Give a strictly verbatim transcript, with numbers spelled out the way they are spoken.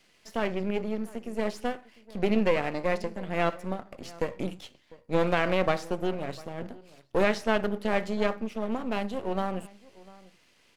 yirmi yedi yirmi sekiz yaşlar ki benim de yani gerçekten hayatıma işte ilk yön vermeye başladığım yaşlarda. O yaşlarda bu tercihi yapmış olmam bence olağanüstü.